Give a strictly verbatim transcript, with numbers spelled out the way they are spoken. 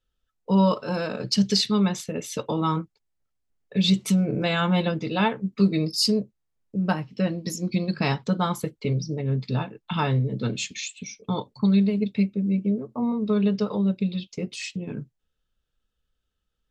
O e, çatışma meselesi olan ritim veya melodiler bugün için belki de hani bizim günlük hayatta dans ettiğimiz melodiler haline dönüşmüştür. O konuyla ilgili pek bir bilgim yok ama böyle de olabilir diye düşünüyorum.